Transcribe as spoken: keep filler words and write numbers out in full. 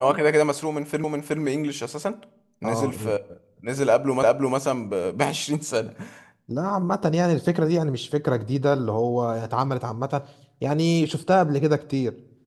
هو كده كده مسروق من فيلم من فيلم انجلش اساسا. نزل اه. في نزل قبله قبله مثلا ب عشرين سنة. لا عامة يعني الفكرة دي يعني مش فكرة جديدة، اللي هو اتعملت عامة، يعني شفتها قبل كده كتير.